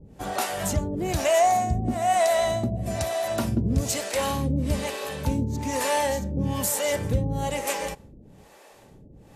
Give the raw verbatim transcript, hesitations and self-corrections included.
जाने ले मुझे प्यार है, इश्क है, तुमसे प्यार है।